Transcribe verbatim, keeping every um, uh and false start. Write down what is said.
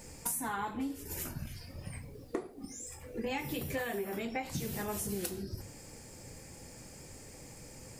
Sabem. Bem aqui, câmera, bem pertinho pra elas verem.